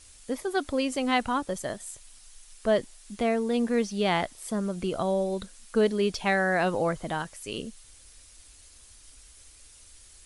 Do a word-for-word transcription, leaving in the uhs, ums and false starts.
This is a pleasing hypothesis, but there lingers yet some of the old, goodly terror of orthodoxy.